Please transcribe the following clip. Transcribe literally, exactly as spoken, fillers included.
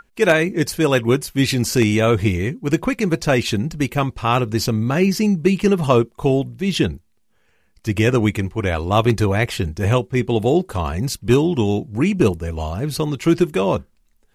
G'day, it's Phil Edwards, Vision C E O here, with a quick invitation to become part of this amazing beacon of hope called Vision. Together we can put our love into action to help people of all kinds build or rebuild their lives on the truth of God.